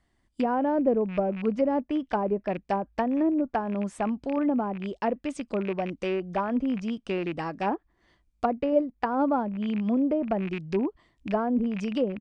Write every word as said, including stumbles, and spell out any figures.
ಯಾರಾದರೊಬ್ಬ ಗುಜರಾತಿ ಕಾರ್ಯಕರ್ತ ತನ್ನನ್ನು ತಾನು ಸಂಪೂರ್ಣವಾಗಿ ಅರ್ಪಿಸಿಕೊಳ್ಳುವಂತೆ ಗಾಂಧೀಜಿ ಕೇಳಿದಾಗ, ಪಟೇಲ್ ತಾವಾಗಿ ಮುಂದೆ ಬಂದಿದ್ದು ಗಾಂಧೀಜಿಗೆ